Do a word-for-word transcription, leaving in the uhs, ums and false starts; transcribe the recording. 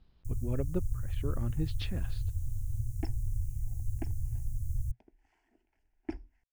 But what of the pressure on his chest?